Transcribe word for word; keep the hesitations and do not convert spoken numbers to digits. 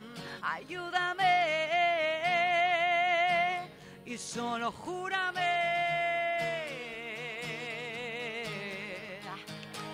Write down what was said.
ayúdame y solo júrame